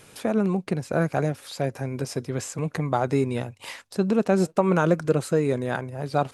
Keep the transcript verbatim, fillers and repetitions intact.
فعلا ممكن اسالك عليها في ساعه هندسه دي، بس ممكن بعدين يعني. بس دلوقتي عايز اطمن عليك دراسيا، يعني عايز اعرف